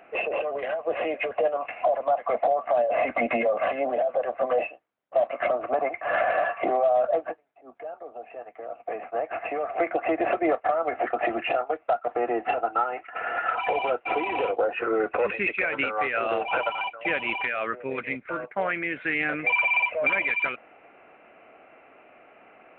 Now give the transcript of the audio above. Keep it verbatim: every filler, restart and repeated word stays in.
So we have received your Denham automatic report via C P D L C. We have that information after transmitting. You are exiting to Ganders Oceanic Aerospace next. Your frequency, this will be your primary frequency with Shamwick, back up eight eight seven nine. Over at three zero, where should we report? This is G I D P R, G I D P R reporting for the Toy Museum, the radio television.